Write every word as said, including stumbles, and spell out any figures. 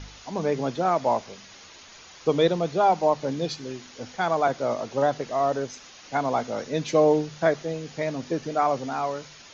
I'm gonna make him a job offer. So made him a job offer initially. It's kind of like a, a graphic artist, kind of like an intro type thing, paying him fifteen dollars an hour.